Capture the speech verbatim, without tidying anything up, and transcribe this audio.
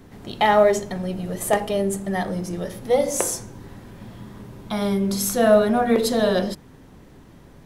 the hours and leave you with seconds, and that leaves you with this. And so in order to